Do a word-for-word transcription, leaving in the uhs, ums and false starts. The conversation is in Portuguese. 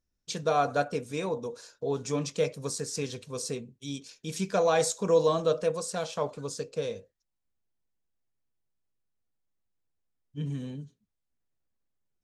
da, da T V ou, do, ou de onde quer que você seja, que você e, e fica lá scrollando até você achar o que você quer. Uhum.